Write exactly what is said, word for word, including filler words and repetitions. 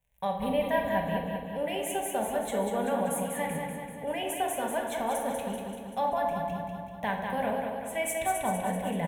ଅଭିନେତା ଭାବେ ଉଣେଇଶଶହ ଚଉବନ ମସିହାରୁ ଉଣେଇଶଶହ ଛଅଷଠି ଅବଧି ତାଙ୍କର ଶ୍ରେଷ୍ଠ ସମୟ ଥିଲା।